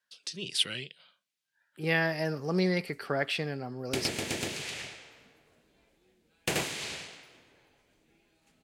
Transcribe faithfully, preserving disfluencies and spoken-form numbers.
Denise, right? Yeah, and let me make a correction, and I'm really